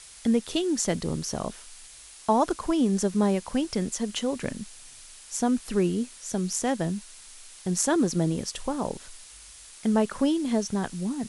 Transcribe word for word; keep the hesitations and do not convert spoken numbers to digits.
And the king said to himself, "All the queens of my acquaintance have children, some three, some seven, and some as many as twelve, and my queen has not one.